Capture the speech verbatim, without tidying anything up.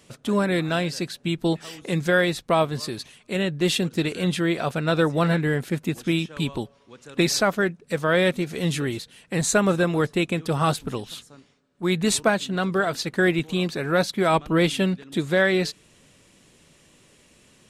two hundred ninety-six people in various provinces, in addition to the injury of another one hundred fifty-three people. They suffered a variety of injuries, and some of them were taken to hospitals. We dispatched a number of security teams and rescue operations to various